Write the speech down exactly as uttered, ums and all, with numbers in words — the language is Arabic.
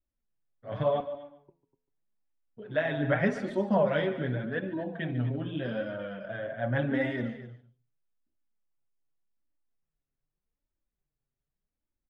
اه لا، اللي بحس صوتها قريب من أديل ممكن نقول آه، آه، آمال ماهر.